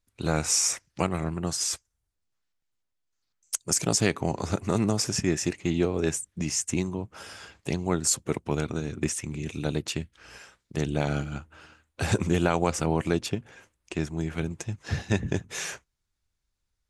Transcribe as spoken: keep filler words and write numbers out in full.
Las, bueno, al menos, es que no sé cómo, o sea, no, no sé si decir que yo des- distingo, tengo el superpoder de distinguir la leche de la, del agua sabor leche, que es muy diferente.